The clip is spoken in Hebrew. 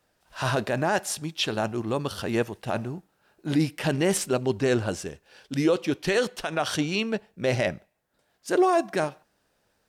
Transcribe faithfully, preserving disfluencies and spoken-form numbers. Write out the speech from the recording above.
ההגנה העצמית שלנו לא מחייב אותנו להיכנס למודל הזה, להיות יותר תנ"כיים מהם. זה לא האתגר.